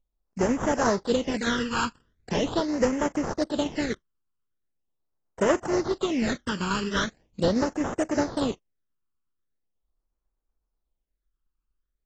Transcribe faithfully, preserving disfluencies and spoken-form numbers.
電車が遅れた場合は、会社に連絡してください。交通事故に遭った場合は、連絡してください。